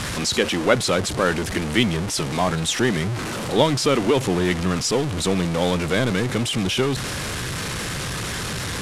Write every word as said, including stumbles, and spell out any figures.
on sketchy websites prior to the convenience of modern streaming, alongside a willfully ignorant soul whose only knowledge of anime comes from the show's